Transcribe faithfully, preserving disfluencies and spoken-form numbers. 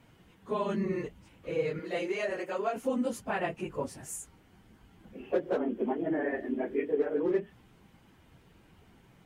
con eh, la idea de recaudar fondos para qué cosas. Exactamente, mañana en la Secretaría de Regules